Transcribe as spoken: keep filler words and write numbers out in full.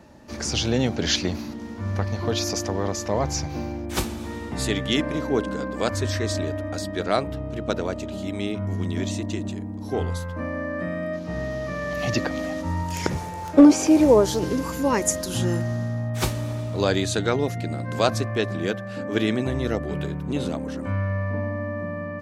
К сожалению, пришли. Так не хочется с тобой расставаться. Сергей Приходько, двадцать шесть лет, аспирант, преподаватель химии в университете, холост. Иди ко мне. Ну, Сережа, ну хватит уже. Лариса Головкина, двадцать пять лет, временно не работает, не замужем.